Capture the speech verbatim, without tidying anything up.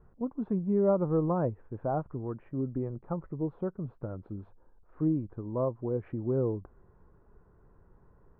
What was a year out of her life, if afterward she would be in comfortable circumstances, free to love where she willed?